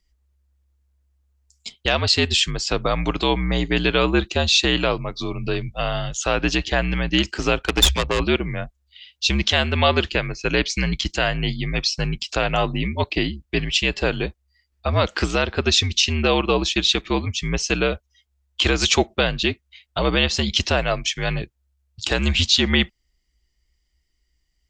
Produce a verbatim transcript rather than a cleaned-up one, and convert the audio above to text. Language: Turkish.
Ya ama şey düşün, mesela ben burada o meyveleri alırken şeyle almak zorundayım. Aa, sadece kendime değil kız arkadaşıma da alıyorum ya. Şimdi kendime alırken mesela hepsinden iki tane yiyeyim, hepsinden iki tane alayım. Okey, benim için yeterli. Ama kız arkadaşım için de orada alışveriş yapıyor olduğum için mesela kirazı çok beğenecek. Ama ben hepsinden iki tane almışım. Yani kendim hiç yemeyip